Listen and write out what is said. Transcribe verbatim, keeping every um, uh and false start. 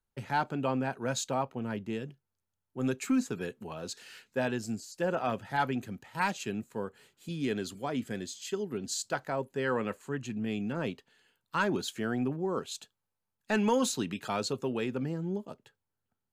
it happened on that rest stop when I did? When the truth of it was that is instead of having compassion for he and his wife and his children stuck out there on a frigid May night, I was fearing the worst, and mostly because of the way the man looked.